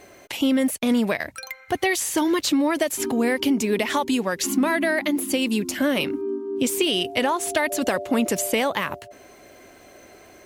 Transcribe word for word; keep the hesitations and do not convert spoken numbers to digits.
payments anywhere. But there's so much more that Square can do to help you work smarter and save you time. You see, it all starts with our point of sale app.